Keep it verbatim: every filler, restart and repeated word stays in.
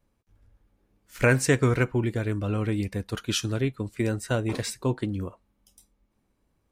Frantziako Errepublikaren baloreei eta etorkizunari konfiantza adierazteko keinua.